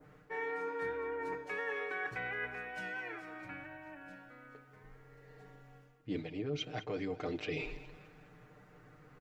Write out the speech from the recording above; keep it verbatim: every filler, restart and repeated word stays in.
Bienvenidos a Código Country.